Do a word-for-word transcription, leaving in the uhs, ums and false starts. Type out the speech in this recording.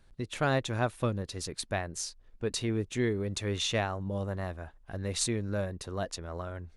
They tried to have fun at his expense, but he withdrew into his shell more than ever, and they soon learned to let him alone.